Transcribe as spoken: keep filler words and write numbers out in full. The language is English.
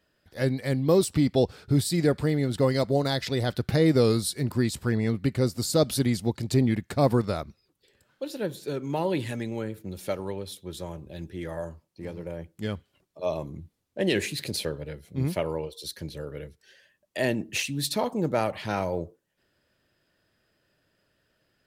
And and most people who see their premiums going up won't actually have to pay those increased premiums because the subsidies will continue to cover them. What is it? Uh, Molly Hemingway from The Federalist was on N P R the other day. Yeah. Um, and, you know, she's conservative. Mm-hmm. The Federalist is conservative. And she was talking about how